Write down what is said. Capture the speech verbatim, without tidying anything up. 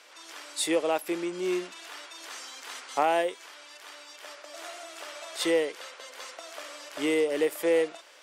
Sur la féminine, high, check, yeah, L F M,